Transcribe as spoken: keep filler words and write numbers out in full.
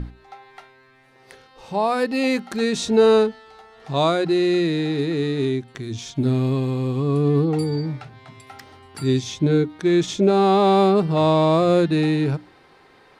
Hare Krishna, Hare Krishna, Krishna Krishna, Hare Hare.